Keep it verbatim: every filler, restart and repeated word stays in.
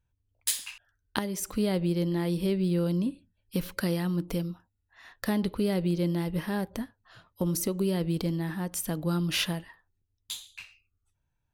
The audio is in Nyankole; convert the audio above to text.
Alice ku yabaire nayiha ebiyoni efuka yamutema kandi ku yabaire nabihata omusyo ogu yabaire nahatisa gwamushara.